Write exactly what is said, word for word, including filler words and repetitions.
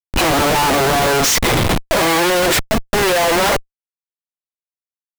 in a lot of ways. And